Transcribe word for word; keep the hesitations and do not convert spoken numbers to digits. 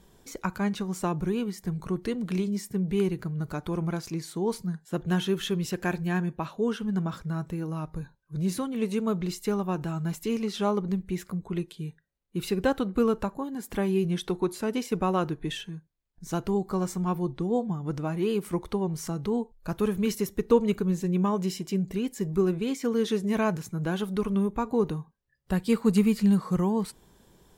оканчивался обрывистым, крутым глинистым берегом, на котором росли сосны с обнажившимися корнями, похожими на мохнатые лапы. Внизу нелюдимо блестела вода, настеялись жалобным писком кулики. И всегда тут было такое настроение, что хоть садись и балладу пиши. Зато около самого дома, во дворе и фруктовом саду, который вместе с питомниками занимал десятин тридцать, было весело и жизнерадостно даже в дурную погоду. Таких удивительных роз,